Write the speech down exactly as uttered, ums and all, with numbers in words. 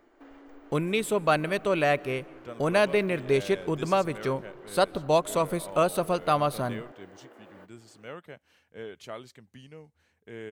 ਉੱਨੀ ਸੌ ਬਾਨਵੇਂ ਤੋਂ ਲੈ ਕੇ ਉਨ੍ਹਾਂ ਦੇ ਨਿਰਦੇਸ਼ਿਤ ਉੱਦਮਾਂ ਵਿੱਚੋਂ ਸੱਤ ਬਾਕਸ ਆਫਿਸ ਅਸਫਲਤਾਵਾਂ ਸਨ।